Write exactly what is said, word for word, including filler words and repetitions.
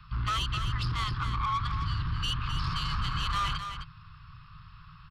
ninety percent of all the food we consume in the United States